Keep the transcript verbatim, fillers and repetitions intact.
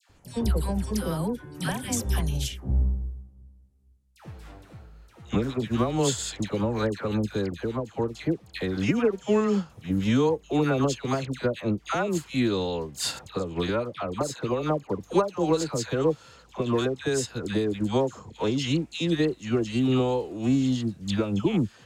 ciento com punto a u barra Spanish. Bueno, continuamos y conozco actualmente el tema porque el Liverpool vivió una noche mágica en Anfield tras golear al Barcelona por cuatro goles a cero con doletes de Divock Origi y de Georginio Wijnaldum.